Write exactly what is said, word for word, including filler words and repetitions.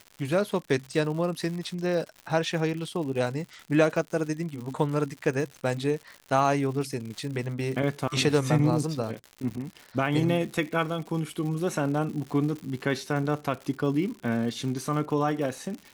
Güzel sohbetti. Yani umarım senin için de her şey hayırlısı olur yani. Mülakatlara dediğim gibi bu konulara dikkat et. Bence daha iyi olur senin için. Benim bir Evet abi, işe dönmem senin lazım için da. de. Hı hı. Ben Benim yine tekrardan konuştuğumuzda senden bu konuda birkaç tane daha taktik alayım. Ee, şimdi sana kolay gelsin.